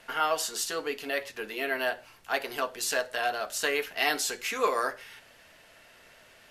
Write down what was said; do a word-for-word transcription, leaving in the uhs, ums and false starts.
house and still be connected to the internet, I can help you set that up safe and secure.